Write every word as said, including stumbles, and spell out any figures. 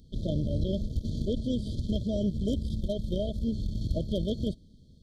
Also wirklich nochmal einen Blick drauf werfen, ob da wirklich